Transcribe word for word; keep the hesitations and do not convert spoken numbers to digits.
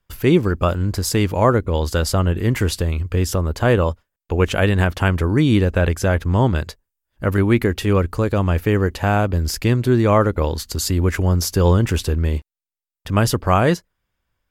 favorite button to save articles that sounded interesting based on the title, but which I didn't have time to read at that exact moment. Every week or two, I'd click on my favorite tab and skim through the articles to see which ones still interested me. To my surprise,